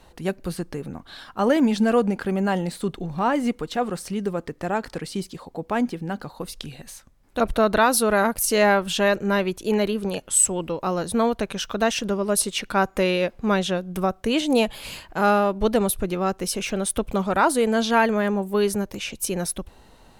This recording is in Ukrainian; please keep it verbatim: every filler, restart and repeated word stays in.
як позитивно. Але Міжнародний кримінальний суд у Гаазі почав розслідувати теракт російських окупантів на Каховський ГЕС. Тобто одразу реакція вже навіть і на рівні суду. Але знову-таки шкода, що довелося чекати майже два тижні. Будемо сподіватися, що наступного разу, і, на жаль, маємо визнати, що ці наступні